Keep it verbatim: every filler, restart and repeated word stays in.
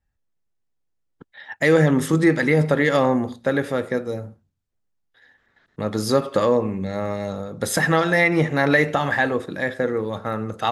ايوه، هي المفروض يبقى ليها طريقة مختلفة كده. ما بالظبط اه ما- بس احنا قلنا يعني احنا هنلاقي طعم حلو في الاخر وهنتعود